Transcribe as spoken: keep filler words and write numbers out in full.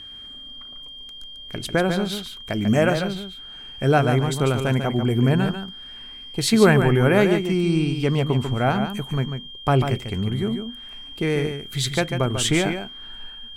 Καλησπέρα σας, καλημέρα σας. Ελλάδα είμαστε, όλα αυτά είναι κάπου μπλεγμένα. Και σίγουρα είναι πολύ ωραία γιατί για μια ακόμη φορά έχουμε πάλι κάτι καινούριο και φυσικά την παρουσία